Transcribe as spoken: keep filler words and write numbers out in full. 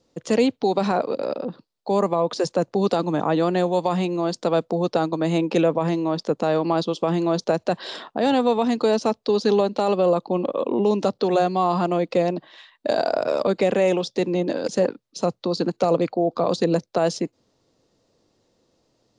Et se riippuu vähän korvauksesta, että puhutaanko me ajoneuvovahingoista vai puhutaanko me henkilövahingoista tai omaisuusvahingoista, että ajoneuvovahinkoja sattuu silloin talvella, kun lunta tulee maahan oikein, oikein reilusti, niin se sattuu sinne talvikuukausille tai sitten